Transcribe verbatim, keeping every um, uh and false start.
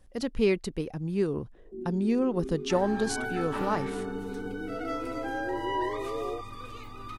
It appeared to be a mule, a mule with a jaundiced view of life.